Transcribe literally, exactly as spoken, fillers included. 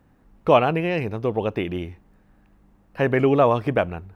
ก่อนหน้านี้ก็ยังเห็นทำตัวปกติดีใครไปรู้เราว่าคิดแบบนั้น